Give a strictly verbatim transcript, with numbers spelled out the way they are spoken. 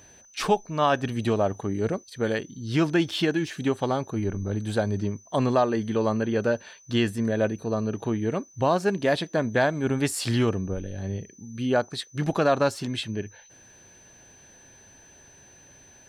Çok nadir videolar koyuyorum. İşte böyle yılda iki ya da üç video falan koyuyorum. Böyle düzenlediğim anılarla ilgili olanları ya da gezdiğim yerlerdeki olanları koyuyorum. Bazılarını gerçekten beğenmiyorum ve siliyorum böyle. Yani bir yaklaşık bir bu kadar daha silmişimdir.